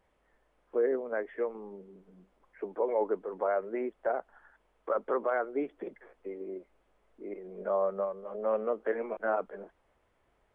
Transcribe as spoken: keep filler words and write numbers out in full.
fue una acción, supongo que propagandista, propagandística, y, y no, no, no, no, no tenemos nada pensado.